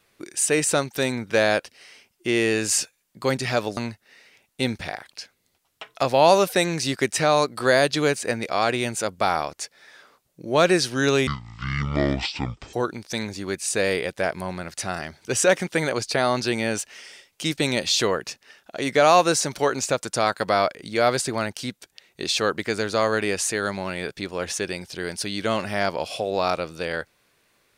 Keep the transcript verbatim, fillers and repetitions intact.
say something that is going to have a long impact. Of all the things you could tell graduates and the audience about, what is really the most important things you would say at that moment of time? The second thing that was challenging is keeping it short. Uh, you got all this important stuff to talk about. You obviously want to keep it short because there's already a ceremony that people are sitting through, and so you don't have a whole lot of their